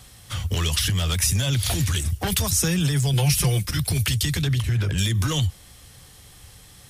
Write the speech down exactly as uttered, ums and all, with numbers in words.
ont leur schéma vaccinal complet. En Toircelles, les vendanges seront plus compliquées que d'habitude. Les blancs